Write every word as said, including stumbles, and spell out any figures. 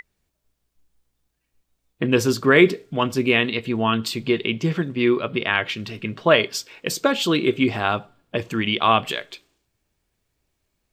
And this is great, once again, if you want to get a different view of the action taking place, especially if you have a three D object.